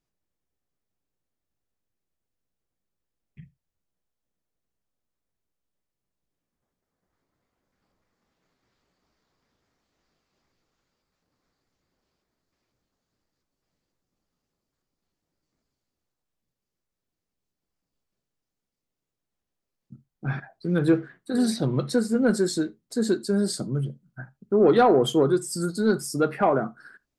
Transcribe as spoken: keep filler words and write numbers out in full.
哎，真的就这是什么？这真的这是这是这是什么人？哎，就我要我说，这词真的词的漂亮，